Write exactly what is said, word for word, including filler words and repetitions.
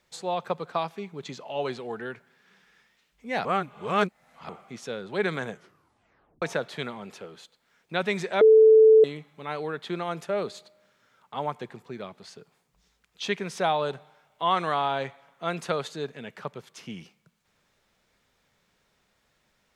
Slaw cup of coffee, which he's always ordered. Yeah, one, one. He says, wait a minute. I always have tuna on toast. Nothing's ever me when I order tuna on toast. I want the complete opposite. Chicken salad, on rye, untoasted, and a cup of tea.